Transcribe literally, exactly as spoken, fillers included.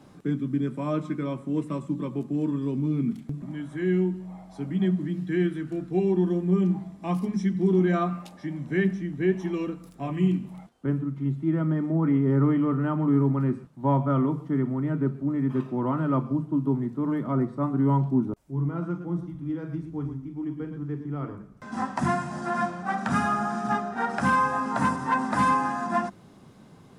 pentru bineface care a fost asupra poporului român. Dumnezeu să binecuvinteze poporul român, acum și pururea și în vecii vecilor. Amin. Pentru cinstirea memoriei eroilor neamului românesc va avea loc ceremonia de punere de coroane la bustul domnitorului Alexandru Ioan Cuza. Urmează constituirea dispozitivului pentru defilare.